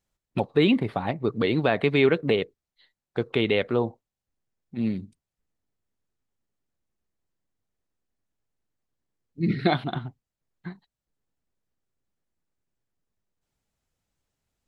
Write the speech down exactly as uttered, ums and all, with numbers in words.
Một tiếng thì phải, vượt biển về cái view rất đẹp, cực kỳ đẹp luôn. Ừ.